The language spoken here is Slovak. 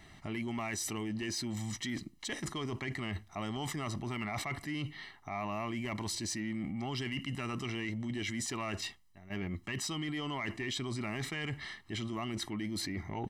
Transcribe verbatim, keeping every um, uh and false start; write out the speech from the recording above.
Ligu majstrov, kde sú či, všetko je to pekné, ale vo finále sa pozrieme na fakty a La Liga proste si môže vypýtať za to, že ich budeš vysielať, ja neviem, päťsto miliónov, aj tie ešte rozdiela nefér, kdežto tú anglickú ligu si